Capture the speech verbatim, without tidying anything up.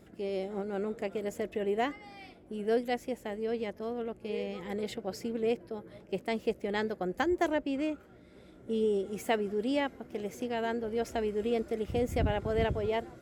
Que uno nunca quiere ser prioridad y doy gracias a Dios y a todos los que han hecho posible esto, que están gestionando con tanta rapidez y, y sabiduría, pues que les siga dando Dios sabiduría e inteligencia para poder apoyar